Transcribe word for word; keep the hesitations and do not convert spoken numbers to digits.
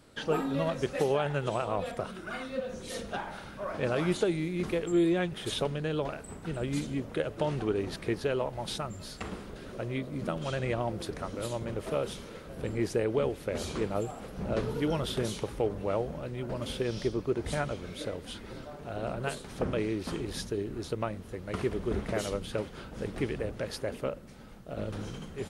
Sleep the night before and the night after. You know, you do, you, you get really anxious. I mean, they're like, you know, you, you get a bond with these kids. They're like my sons. And you, you don't want any harm to come to them. I mean, the first thing is their welfare, you know. Um, you want to see them perform well, and you want to see them give a good account of themselves. Uh, and that, for me, is, is, the, is the main thing. They give a good account of themselves. They give it their best effort. Um, if